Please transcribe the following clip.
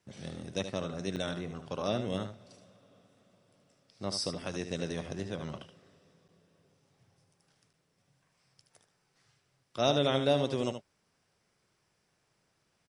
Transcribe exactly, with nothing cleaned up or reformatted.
يعني ذكر الأدلة عليه من القرآن ونص الحديث الذي هو حديث عمر. قال العلامة ابن